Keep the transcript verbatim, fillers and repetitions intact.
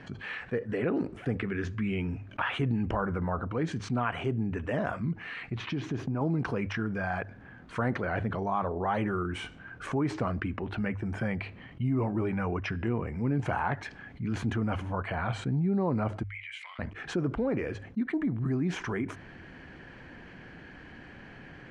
They, they don't think of it as being a hidden part of the marketplace. It's not hidden to them. It's just this nomenclature that, frankly, I think a lot of writers foist on people to make them think you don't really know what you're doing, when in fact, you listen to enough of our casts and you know enough to be just fine. So the point is, you can be really straight